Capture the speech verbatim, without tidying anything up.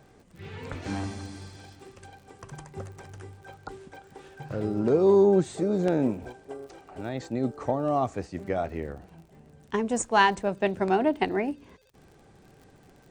Hello, Susan. A nice new corner office you've got here. I'm just glad to have been promoted, Henry.